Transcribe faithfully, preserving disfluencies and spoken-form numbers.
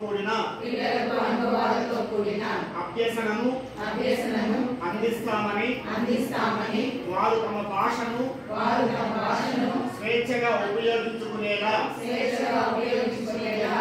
కూడిన పిల్లలకు అనుభవాలతో కూడిన అభ్యసనము అభ్యసనము అందిస్తామని అందిస్తామని వారు తమ భాషను వారు తమ భాషను స్వేచ్ఛగా ఉపయోగించుకునేలా స్వేచ్ఛగా ఉపయోగించుకునేలా